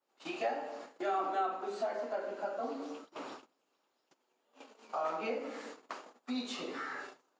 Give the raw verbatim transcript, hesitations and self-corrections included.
ठीक है, या मैं आपको इस साइड से कर दिखाता हूं, आगे पीछे